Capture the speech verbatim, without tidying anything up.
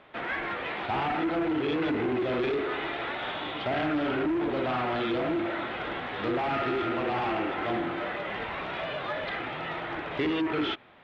सात्विकम येन भूतले स्वयं रूप गदामयम ददाति सुपदार्थम। हे कृष्ण